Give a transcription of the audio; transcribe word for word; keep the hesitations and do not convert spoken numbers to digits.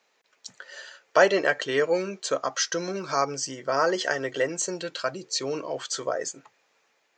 Bei den Erklärungen zur Abstimmung haben Sie wahrlich eine glänzende Tradition aufzuweisen.